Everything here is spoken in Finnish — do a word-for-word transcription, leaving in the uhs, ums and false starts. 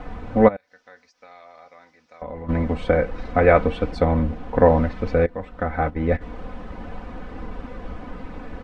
Mulla ehkä kaikista rankinta on ollut niinku se ajatus, että se on kroonista, se ei koskaan häviä.